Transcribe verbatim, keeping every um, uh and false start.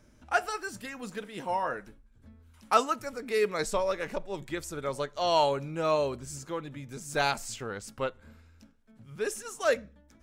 I thought this game was gonna be hard. I looked at the game and I saw like a couple of gifs of it. I was like, oh no, this is going to be disastrous. But this is like